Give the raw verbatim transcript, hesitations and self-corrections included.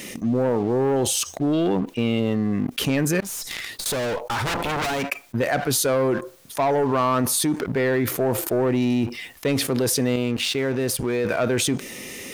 more rural school in Kansas. So I hope you like the episode. Follow Ron, Soupberry four forty. Thanks for listening. Share this with other soup